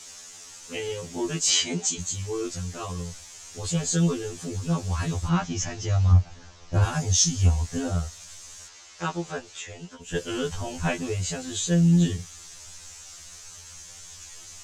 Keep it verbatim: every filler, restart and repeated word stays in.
诶，我的前几集我有讲到了，我现在身为人父，那我还有 party 参加吗？答案是有的，大部分全都是儿童派对，像是生日、